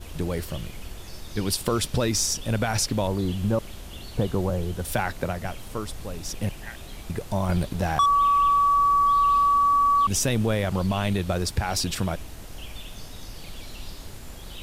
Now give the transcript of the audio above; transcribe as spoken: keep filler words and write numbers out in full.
away from me. It was first place in a basketball league. No take away the fact that I got first place in a league on that. The same way I'm reminded by this passage from my